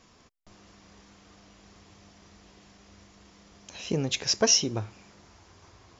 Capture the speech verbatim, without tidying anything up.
афиночка спасибо